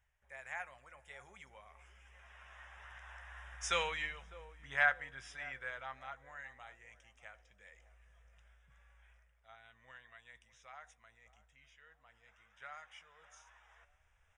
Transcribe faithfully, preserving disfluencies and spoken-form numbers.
that hat on. We don't care who you are. So you'll be happy to see that I'm not wearing my Yankee cap today. I'm wearing my Yankee socks, my Yankee t-shirt, my Yankee jog shorts.